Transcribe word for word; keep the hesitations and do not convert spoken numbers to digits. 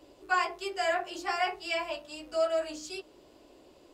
बात की तरफ इशारा किया है कि दोनों ऋषि